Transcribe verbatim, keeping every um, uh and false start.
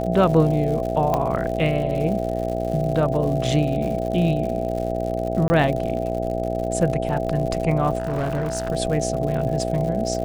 W R A G E, Raggy, said the captain, ticking off the letters persuasively on his fingers.